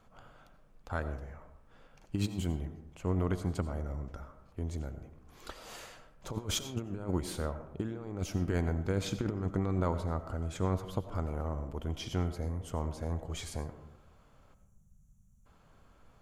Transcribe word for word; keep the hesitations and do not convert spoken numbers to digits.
다행이네요. 이신주님, 좋은 노래 진짜 많이 나온다. 윤진아님, 저도 시험 준비하고 있어요. 일 년이나 준비했는데 십일 후면 끝난다고 생각하니 시원섭섭하네요. 모든 취준생, 수험생, 고시생